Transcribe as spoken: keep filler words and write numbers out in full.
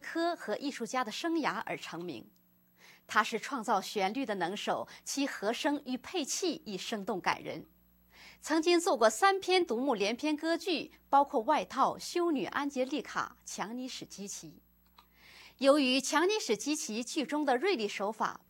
科和艺术家的生涯而成名。他是创造旋律的能手，其和声与配器亦生动感人。曾经做过三篇独幕连篇歌剧，包括《外套》《修女安杰丽卡》《强尼史基奇》。由于强尼史基奇剧中的锐利手法